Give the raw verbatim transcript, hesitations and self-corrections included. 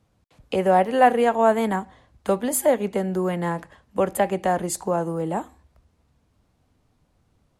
Edo are larriagoa dena, toplessa egiten duenak bortxaketa arriskua duela?